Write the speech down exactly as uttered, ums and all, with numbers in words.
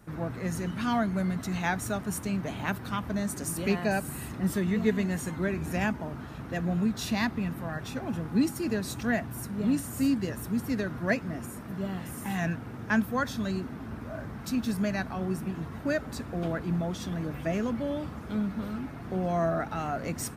Work is empowering women to have self-esteem, to have confidence, to speak yes. up. And so you're yes. giving us a great example that when we champion for our children, we see their strengths. Yes. We see this. We see their greatness. Yes. And unfortunately, uh, teachers may not always be equipped or emotionally available mm-hmm. or uh, experienced